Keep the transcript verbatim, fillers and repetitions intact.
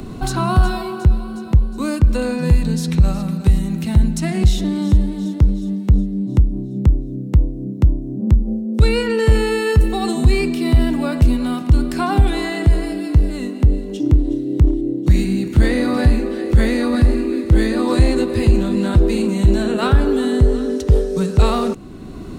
Time with the latest club incantation. We live for the weekend, working up the courage. We pray away, pray away, pray away the pain of not being in alignment with our